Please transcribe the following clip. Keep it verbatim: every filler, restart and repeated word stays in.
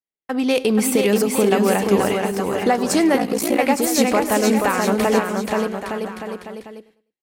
e misterioso collaboratore. La vicenda di questi ragazzi ci porta lontano tra le